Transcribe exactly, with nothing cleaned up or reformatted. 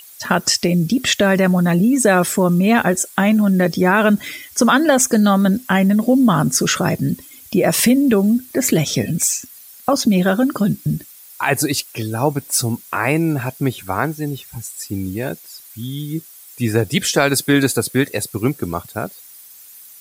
hat den Diebstahl der Mona Lisa vor mehr als hundert Jahren zum Anlass genommen, einen Roman zu schreiben. Die Erfindung des Lächelns. Aus mehreren Gründen. Also ich glaube, zum einen hat mich wahnsinnig fasziniert, wie dieser Diebstahl des Bildes das Bild erst berühmt gemacht hat.